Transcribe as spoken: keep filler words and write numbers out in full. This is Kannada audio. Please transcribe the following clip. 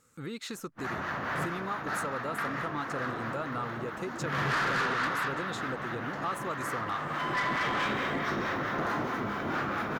ವೀಕ್ಷಿಸುತ್ತಿರಿ ಸಿನಿಮಾ ಉತ್ಸವದ ಸಂಭ್ರಮಾಚರಣೆಯಿಂದ ನಾವು ಯಥೇಚ್ಛವಾಗಿ ಕಲೆಯನ್ನು, ಸೃಜನಶೀಲತೆಯನ್ನು ಆಸ್ವಾದಿಸೋಣ.